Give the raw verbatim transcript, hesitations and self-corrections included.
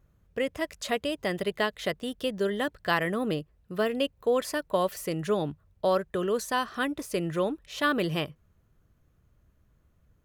पृथक छठे तंत्रिका क्षति के दुर्लभ कारणों में वर्निक कोर्साकॉफ़ सिंड्रोम और टोलोसा हंट सिंड्रोम शामिल हैं।